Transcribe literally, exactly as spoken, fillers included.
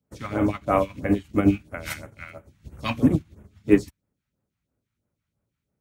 Shanghai Macau Management uh, uh, Company is